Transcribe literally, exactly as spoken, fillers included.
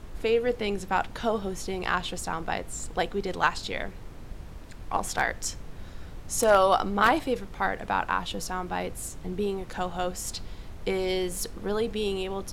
Favorite things about co-hosting Astra Soundbites like we did last year. I'll start. So my favorite part about Astra Soundbites and being a co-host is really being able to